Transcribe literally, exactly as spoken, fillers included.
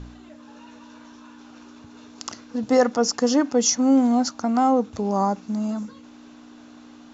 сбер подскажи почему у нас каналы платные